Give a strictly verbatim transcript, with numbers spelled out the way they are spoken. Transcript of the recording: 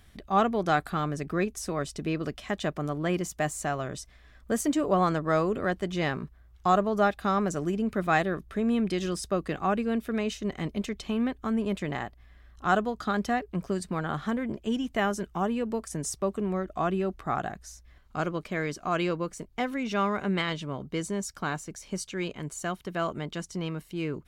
Audible dot com is a great source to be able to catch up on the latest bestsellers. Listen to it while on the road or at the gym. Audible dot com is a leading provider of premium digital spoken audio information and entertainment on the Internet. Audible content includes more than one hundred eighty thousand audiobooks and spoken word audio products. Audible carries audiobooks in every genre imaginable: business, classics, history, and self-development, just to name a few.